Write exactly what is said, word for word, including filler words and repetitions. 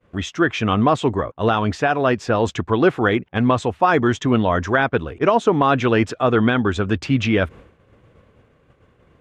restriction on muscle growth, allowing satellite cells to proliferate and muscle fibers to enlarge rapidly. It also modulates other members of the T G F